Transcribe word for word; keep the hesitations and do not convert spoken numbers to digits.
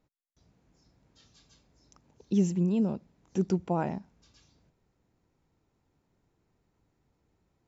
извини но ты тупая